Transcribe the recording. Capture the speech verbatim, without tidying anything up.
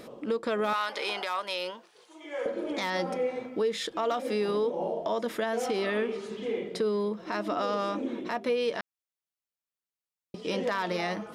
look around in Liaoning. And wish all of you, all the friends here, to have a happy in Dalian.